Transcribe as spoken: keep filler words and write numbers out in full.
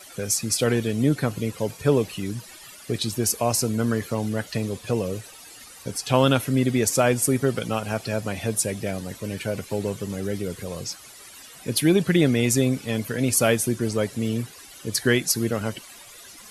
this. He started a new company called PillowCube, which is this awesome memory foam rectangle pillow that's tall enough for me to be a side sleeper but not have to have my head sag down like when I try to fold over my regular pillows. It's really pretty amazing, and for any side sleepers like me, it's great so we don't have to